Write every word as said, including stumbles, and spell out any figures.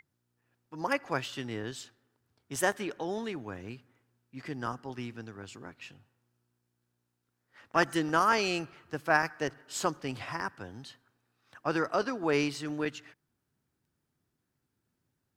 But my question is, is that the only way you cannot believe in the resurrection? By denying the fact that something happened, are there other ways in which